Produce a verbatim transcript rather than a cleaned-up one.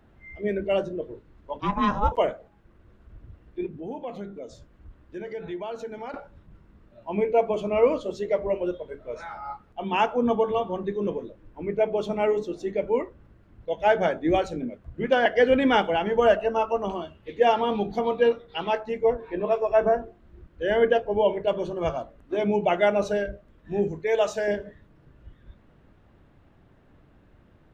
আমি এনেকুৱা ৰাজনীতি নকৰোঁ, হ'ব পাৰে, কিন্তু বহু পাৰ্থক্য আছে। যেনেকৈ ডিবাৰ চিনেমাত অমিতাভ বচ্চন আৰু শশী কাপুৰৰ মাজত পাৰ্থক্য আছে। আৰু মাকো নবদলাওঁ, ভণ্টিকো নবদলাওঁ। অমিতাভ বচ্চন আৰু শশী কাপুৰ ককাই ভাই ডিবাৰ চিনেমাত, দুইটা একেজনী মাকৰ। আমি বাৰু একে মাকৰ নহয়। এতিয়া আমাৰ মুখ্যমন্ত্ৰীয়ে আমাক কি কয়, কেনেকুৱা ককাই ভাই? তেওঁ এতিয়া ক'ব অমিতাভ বচ্চনৰ ভাষাত যে মোৰ বাগান আছে, মোৰ হোটেল আছে,